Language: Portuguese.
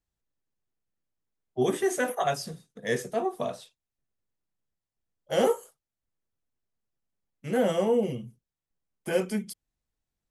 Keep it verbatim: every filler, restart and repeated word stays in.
Poxa, essa é fácil. Essa tava fácil. Hã? Não. Tanto